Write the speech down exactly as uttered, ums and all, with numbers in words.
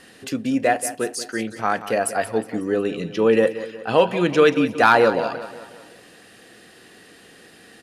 to be that Split Screen podcast. I hope you really enjoyed it. I hope you enjoyed the dialogue